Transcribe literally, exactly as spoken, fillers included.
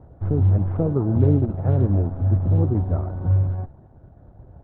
fish, and some of the remaining animals before they die.